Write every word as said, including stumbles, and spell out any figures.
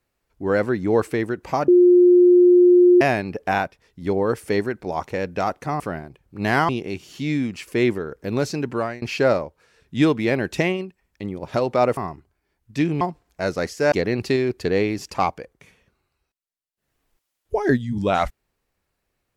wherever your favorite pod and at your favorite blockhead dot com, friend. Now, a huge favor and listen to Brian's show. You'll be entertained and you'll help out a mom. Do now, as I said, get into today's topic. Why are you laughing?